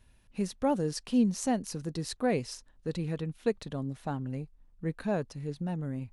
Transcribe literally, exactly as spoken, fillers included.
His brother's keen sense of the disgrace that he had inflicted on the family recurred to his memory.